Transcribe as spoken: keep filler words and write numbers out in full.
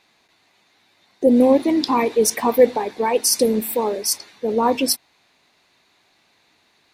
The northern part is covered by bright stone forest, the largest